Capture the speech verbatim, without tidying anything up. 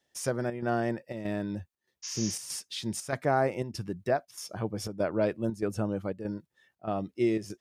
seven ninety-nine, and Shins- Shinsekai Into the Depths, I hope I said that right. Lindsay will tell me if I didn't, um, is